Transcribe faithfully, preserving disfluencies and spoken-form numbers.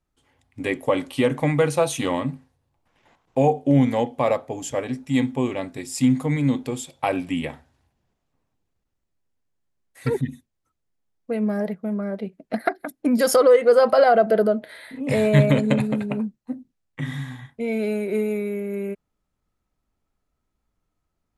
de cualquier conversación o uno para pausar el tiempo durante cinco minutos al día. Fue madre, fue madre. Yo solo digo esa palabra, perdón. Eh, eh, eh,